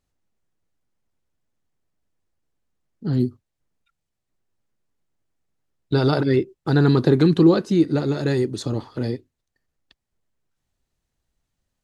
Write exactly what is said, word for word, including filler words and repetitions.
ايوه. لا لا رايق، انا لما ترجمته دلوقتي لا لا رايق بصراحه، رايق.